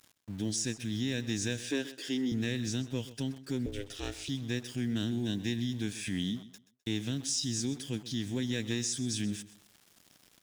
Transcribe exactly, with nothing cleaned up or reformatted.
dont c'est lié à des affaires criminelles importantes comme du trafic d'êtres humains ou un délit de fuite, et vingt-six autres qui voyaguaient sous une